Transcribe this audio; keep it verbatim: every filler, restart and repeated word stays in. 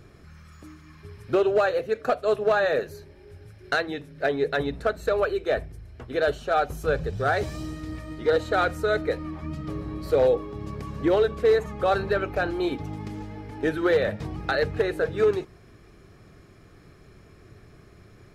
Those wires, if you cut those wires and you and you and you touch them, what you get? You get a short circuit, right? You get a short circuit. So the only place God and the devil can meet is where? At a place of unity.